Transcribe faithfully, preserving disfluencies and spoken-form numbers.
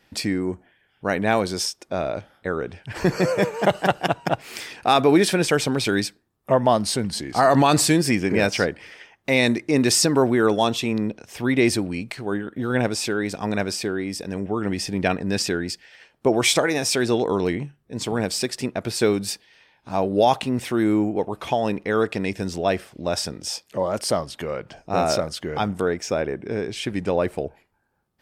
to right now is just uh, arid. uh, but we just finished our summer series. Our monsoon season. Our, our monsoon season. Yes. Yeah, that's right. And in December, we are launching three days a week where you're, you're going to have a series. I'm going to have a series. And then we're going to be sitting down in this series. But we're starting that series a little early. And so we're going to have sixteen episodes uh, walking through what we're calling Eric and Nathan's life lessons. Oh, that sounds good. That uh, sounds good. I'm very excited. Uh, it should be delightful.